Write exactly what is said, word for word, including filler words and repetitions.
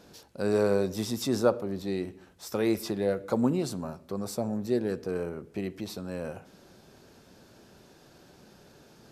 э, десяти заповедей строителя коммунизма, то на самом деле это переписанные